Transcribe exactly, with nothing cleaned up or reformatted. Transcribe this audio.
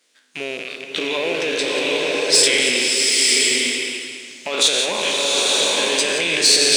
move throughout the journey steadily. Also, know the journey distance